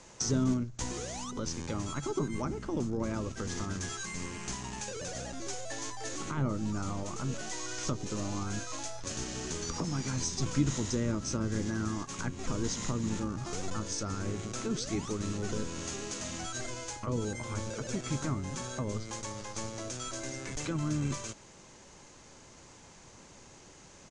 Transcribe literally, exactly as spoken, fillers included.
Zone. Let's get going. I called it. Why did I call it Royale the first time? I don't know. I'm stuck with the wrong line. Oh my god, it's such a beautiful day outside right now. I probably just probably gonna go outside, go skateboarding a little bit. Oh, oh I, I think keep going. Oh, let's keep going.